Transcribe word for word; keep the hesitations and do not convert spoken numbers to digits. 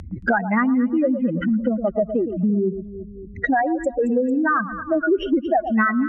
ก่อนหน้านี้ที่ยังเห็นทำตัวปกติดีใครจะไปรู้ล่ะว่าเขาคิดแบบนั้น